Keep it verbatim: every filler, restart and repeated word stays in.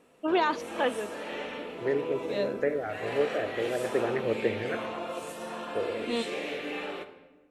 प्रयास कर सकते हैं। बिल्कुल सही बात यस। सही बात है, होता है, कई बार ऐसे गाने होते हैं ना, तो हुँ।